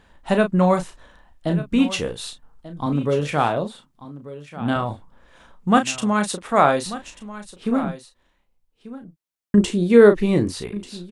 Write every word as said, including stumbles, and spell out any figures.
head up north, and beaches on the British Isles? No. Much to my surprise, he went to European seas.